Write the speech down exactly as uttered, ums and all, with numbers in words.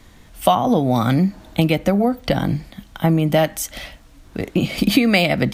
follow one and get their work done. I mean, that's, you may have a